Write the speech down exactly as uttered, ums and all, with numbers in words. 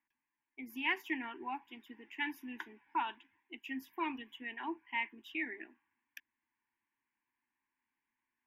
If the astronaut walked into the translucent pod, it transformed into an opaque material.